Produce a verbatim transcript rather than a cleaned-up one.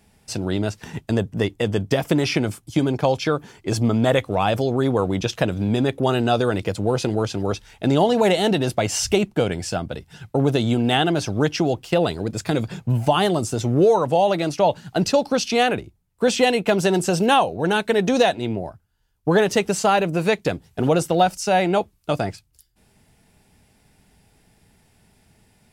and Remus, and the, the the definition of human culture is mimetic rivalry, where we just kind of mimic one another, and it gets worse and worse and worse. And the only way to end it is by scapegoating somebody, or with a unanimous ritual killing, or with this kind of violence, this war of all against all, until Christianity. Christianity comes in and says, no, we're not going to do that anymore. We're going to take the side of the victim. And what does the left say? Nope, no thanks.